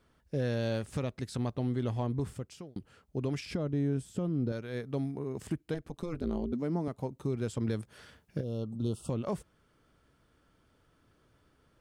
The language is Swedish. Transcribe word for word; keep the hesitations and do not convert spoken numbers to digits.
Eh, för att liksom att de ville ha en buffertzon. Och de körde ju sönder. Eh, de flyttade ju på kurderna och det var ju många kurder som blev, eh, blev full upp.